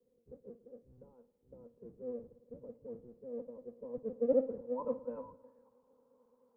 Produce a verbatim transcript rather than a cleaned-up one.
Not, not to go too much more detail about the process, but every one of them